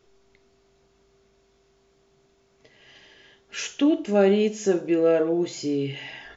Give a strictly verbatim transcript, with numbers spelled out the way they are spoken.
что творится в белоруссии